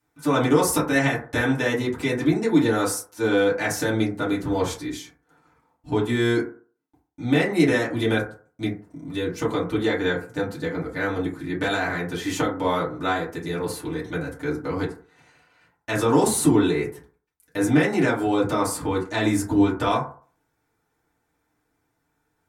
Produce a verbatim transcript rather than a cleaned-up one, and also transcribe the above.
valami rosszat tehettem, de egyébként mindig ugyanazt eszem, mint amit most is. Hogy mennyire, ugye mert mint ugye sokan tudják, de akik nem tudják, annak elmondjuk, hogy belehányt a sisakba, rájött egy ilyen rosszul lét menet közben, hogy ez a rosszul lét, ez mennyire volt az, hogy elizgulta,